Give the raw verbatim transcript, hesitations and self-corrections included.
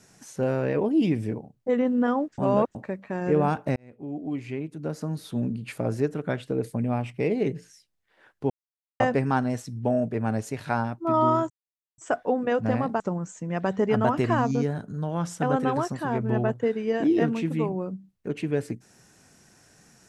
Nossa, é horrível. Ele não Olha, foca, eu, cara. a- é, o, o jeito da Samsung de fazer trocar de telefone, eu acho que é esse. Ela permanece bom, permanece rápido, Nossa, o meu tem uma né? batom assim, minha A bateria não acaba. bateria, nossa, a Ela bateria não da Samsung é acaba, minha boa. bateria E é eu muito tive, boa. eu tive essa